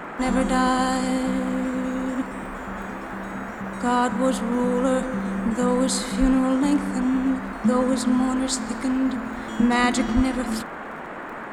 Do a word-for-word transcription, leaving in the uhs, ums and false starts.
never died. God was ruler, though his funeral lengthened, though his mourners thickened, magic never